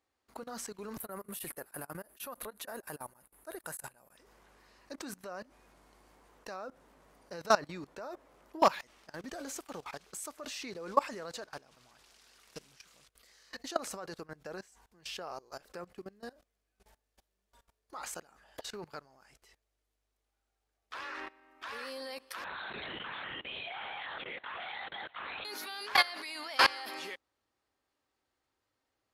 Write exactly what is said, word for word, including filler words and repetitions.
يكون ناس يقولون مثلا ما شلت العلامة، شلون ترجع العلامات؟ طريقة سهلة وايد. ادوس ذال تاب ذال يو تاب واحد، يعني بدال الصفر واحد، الصفر شيله والواحد يرجع العلامة مالي. ان شاء الله استفادتوا من الدرس وان شاء الله افتهمتوا منه. مع السلامة، اشوفكم بخير مواعيد.